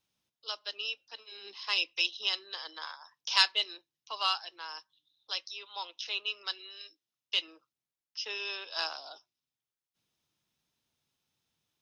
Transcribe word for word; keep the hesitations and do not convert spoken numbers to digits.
แล้วบัดนี้เพิ่นให้ไปเรียนอันน่ะ cabin เพราะว่าอันน่ะ like you มอง training มันเป็นคือเอ่อ